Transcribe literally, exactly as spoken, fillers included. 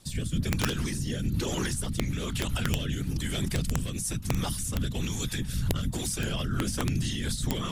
Sur ce thème de la Louisiane, dans les starting blocks, elle aura lieu du vingt-quatre au vingt-sept mars avec en nouveauté un concert le samedi soir.